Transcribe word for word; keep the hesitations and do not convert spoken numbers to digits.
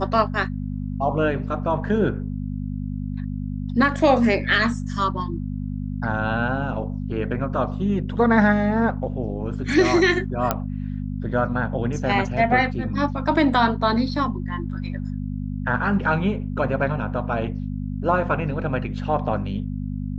ขอตอบค่ะตอบเลยครับตอบคือนักโทษแห่งอาซคาบัน อ่าโอเคเป็นคำตอบที่ถูกต้องนะฮะโอ้โหสุดยอดสุดยอ ดสุดยอดมากโอ้นี่แฟใช่นมาแท้ใช่ไปตัวจริงภาพก็เป็นตอนตอนที่ชอบเหมือนกันตัวเองค่ะอ่าอันเอางี้ก่อนจะไปคำถามต่อไปเล่าให้ฟังนิดนึงว่าทำไมถึงชอบตอนนี้